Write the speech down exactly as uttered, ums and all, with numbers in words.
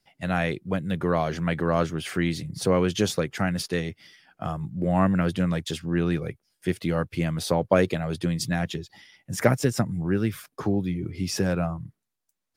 and I went in the garage, and my garage was freezing. So I was just like trying to stay um, warm, and I was doing like just really like fifty R P M assault bike, and I was doing snatches. And Scott said something really f- cool to you. He said, um,